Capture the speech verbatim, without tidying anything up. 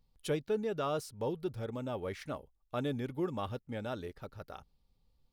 ચૈતન્ય દાસ બૌદ્ધ ધર્મના વૈષ્ણવ અને નિર્ગુણ માહાત્મ્યના લેખક હતા.